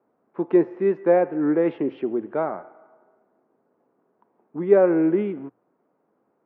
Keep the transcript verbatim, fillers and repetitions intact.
who can seize that relationship with God. We are living